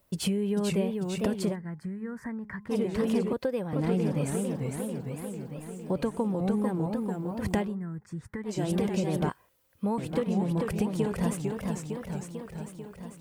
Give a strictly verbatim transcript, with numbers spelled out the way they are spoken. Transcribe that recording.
重要でどちらが重要さに欠けるということではないのです。男も女も二人のうち一人がいなければもう一人も目的を達成